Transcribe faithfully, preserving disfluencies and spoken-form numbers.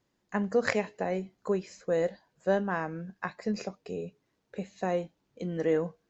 Amgylchiadau, gweithwyr, fy mam ac yn llogi, pethau, unrhyw.